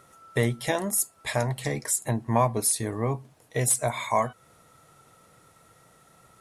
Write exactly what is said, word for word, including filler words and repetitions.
Bacons, pancakes and maple syrup is a hearty